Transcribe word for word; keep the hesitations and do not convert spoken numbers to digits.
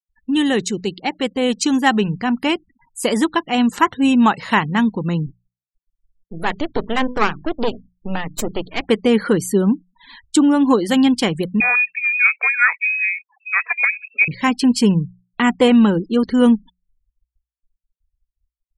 Như lời Chủ tịch ép pê tê Trương Gia Bình cam kết sẽ giúp các em phát huy mọi khả năng của mình. Và tiếp tục lan tỏa quyết định mà Chủ tịch ép pê tê khởi xướng, Trung ương Hội Doanh nhân trẻ Việt Nam khai chương trình a tê em yêu thương